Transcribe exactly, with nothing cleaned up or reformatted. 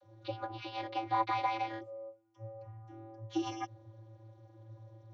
ゲームに シーエル 権が与えられる。ひひ